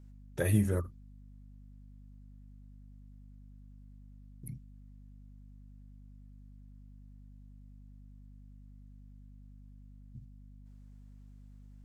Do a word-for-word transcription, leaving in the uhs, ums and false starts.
terrível.